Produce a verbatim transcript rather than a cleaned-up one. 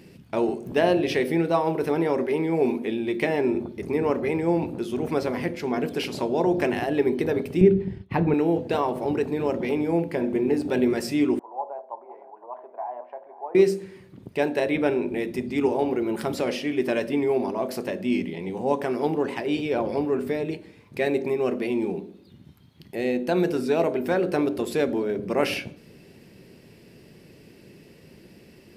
او ده اللي شايفينه ده عمر ثمانية وأربعين يوم، اللي كان اثنين وأربعين يوم الظروف ما سمحتش وما عرفتش اصوره، كان اقل من كده بكتير. حجم النمو بتاعه في عمر اثنين وأربعين يوم كان بالنسبه لمثيله في الوضع الطبيعي واللي واخد رعايه بشكل كويس كان تقريبا تديله عمر من خمسة وعشرين ل ثلاثين يوم على اقصى تقدير يعني، وهو كان عمره الحقيقي او عمره الفعلي كان اثنين وأربعين يوم. اه تمت الزياره بالفعل وتم التوصيه برش